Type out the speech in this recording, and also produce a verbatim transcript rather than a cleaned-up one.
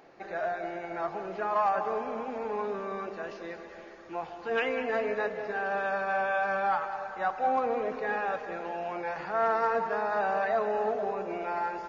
كأنهم جراد منتشر مهطعين إلى الداع يقول الكافرون هذا يوم عسير.